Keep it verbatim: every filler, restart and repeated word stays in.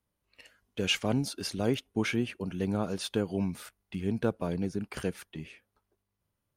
Der Schwanz ist leicht buschig und länger als der Rumpf, die Hinterbeine sind kräftig.